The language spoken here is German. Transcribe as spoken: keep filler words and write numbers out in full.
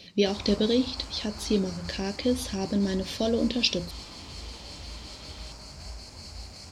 Wie auch der Bericht Chatzimarkakis haben meine volle Unterstützung.